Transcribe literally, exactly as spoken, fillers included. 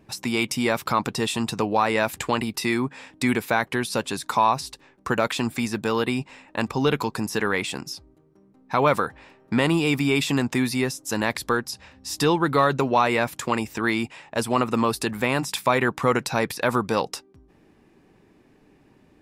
the A T F competition to the Y F twenty-two due to factors such as cost, production feasibility, and political considerations. However, many aviation enthusiasts and experts still regard the Y F twenty-three as one of the most advanced fighter prototypes ever built.